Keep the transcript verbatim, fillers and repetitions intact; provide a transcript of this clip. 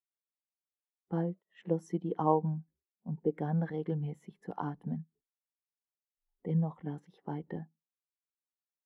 Bald schloss sie die Augen und begann regelmäßig zu atmen. Dennoch las ich weiter.